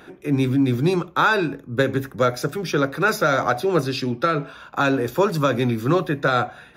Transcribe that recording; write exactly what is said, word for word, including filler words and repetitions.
נבנים על, בכספים של הכנס העצום הזה שהוטל על פולקסווגן לבנות את